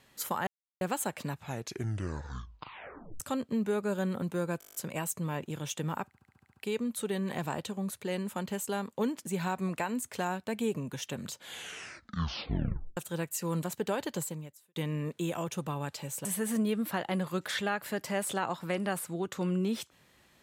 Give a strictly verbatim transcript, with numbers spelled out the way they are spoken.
vor allem der Wasserknappheit in der konnten Bürgerinnen und Bürger zum ersten Mal ihre Stimme abgeben zu den Erweiterungsplänen von Tesla und sie haben ganz klar dagegen gestimmt. Redaktion, was bedeutet das denn jetzt für den E-Autobauer Tesla? Das ist in jedem Fall ein Rückschlag für Tesla, auch wenn das Votum nicht